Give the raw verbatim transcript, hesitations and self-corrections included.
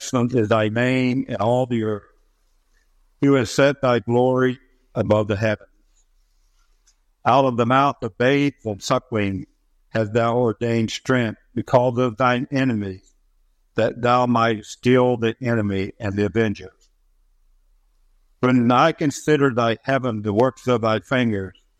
excellent is thy name in all the earth. You have set thy glory above the heavens. Out of the mouth of babes and suckling hast thou ordained strength because of thine enemies, that thou mightest still the enemy and the avenger. When I consider thy heaven, the works of thy fingers,